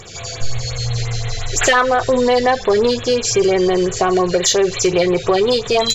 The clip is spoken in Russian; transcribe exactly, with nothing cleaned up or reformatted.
Самая умная на планете Вселенной, на самой большой вселенной планете.